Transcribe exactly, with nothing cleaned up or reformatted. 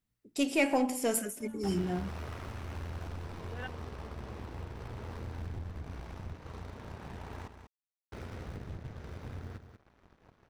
O que que aconteceu essa semana?